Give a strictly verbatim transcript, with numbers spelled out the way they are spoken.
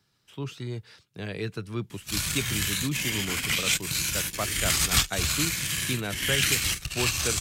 Слушайте этот выпуск и все предыдущие вы можете прослушать как подкаст на iTunes и на сайте Podster.